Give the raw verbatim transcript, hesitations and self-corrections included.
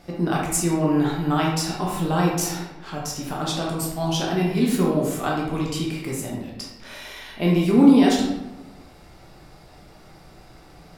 Mit der Aktion Night of Light hat die Veranstaltungsbranche einen Hilferuf an die Politik gesendet. Ende Juni erst